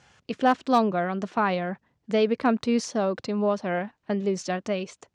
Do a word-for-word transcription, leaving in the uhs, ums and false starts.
If left longer on the fire, they become too soaked in water and lose their taste.